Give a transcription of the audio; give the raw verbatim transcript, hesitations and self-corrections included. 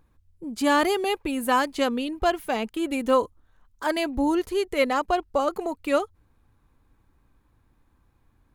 જ્યારે મેં પિઝા જમીન પર ફેંકી દીધો અને ભૂલથી તેના પર પગ મૂક્યો.